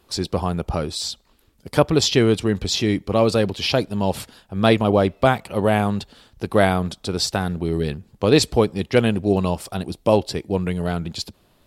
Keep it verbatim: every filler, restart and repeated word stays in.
boxes behind the posts. A couple of stewards were in pursuit, but I was able to shake them off and made my way back around the ground to the stand we were in. By this point, the adrenaline had worn off and it was Baltic wandering around in just a